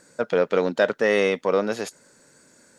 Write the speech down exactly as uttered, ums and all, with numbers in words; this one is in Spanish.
Pero preguntarte por dónde se